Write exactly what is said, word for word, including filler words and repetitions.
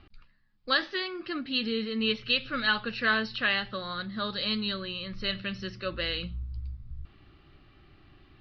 Weston competed in the Escape from Alcatraz triathlon held annually in San Francisco Bay.